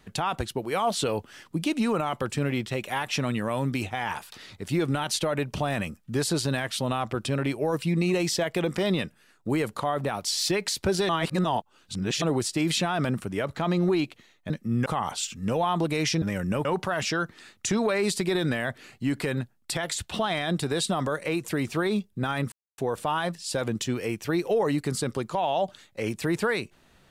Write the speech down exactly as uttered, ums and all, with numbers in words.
topics, but we also, we give you an opportunity to take action on your own behalf. If you have not started planning, this is an excellent opportunity, or if you need a second opinion, we have carved out six positions in this with Steve Shyman for the upcoming week, and no cost, no obligation, and they are no, no pressure. Two ways to get in there. You can text PLAN to this number, eight three three, nine four five, seven two eight three, or you can simply call eight three three,